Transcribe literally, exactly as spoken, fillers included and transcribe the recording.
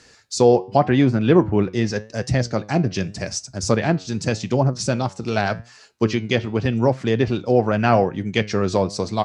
So what they're using in Liverpool is a, a test called antigen test. And so the antigen test, you don't have to send off to the lab, but you can get it within roughly a little over an hour. You can get your results. So it's